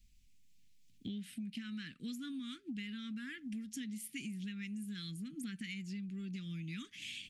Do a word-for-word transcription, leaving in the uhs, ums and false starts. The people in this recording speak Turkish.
Of, mükemmel. O zaman beraber Brutalist'i izlemeniz lazım. Zaten Adrien Brody oynuyor.